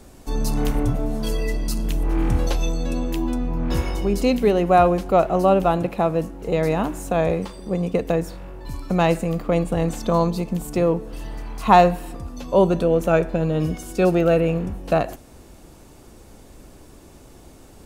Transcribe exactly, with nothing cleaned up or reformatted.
We did really well. We've got a lot of undercovered area, so when you get those amazing Queensland storms, you can still have all the doors open and still be letting that